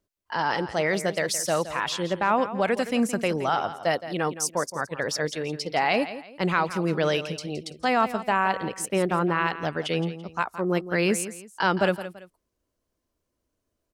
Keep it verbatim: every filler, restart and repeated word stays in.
uh, and players that they're so passionate about? What are the things that they love that, you know, sports marketers are doing today? And how can we really continue to play off of that and expand on that, leveraging a platform like Braze? Um, but of